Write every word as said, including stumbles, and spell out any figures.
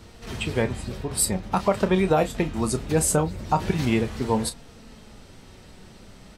se tiverem cem por cento. A quarta habilidade tem duas ampliações. A primeira que vamos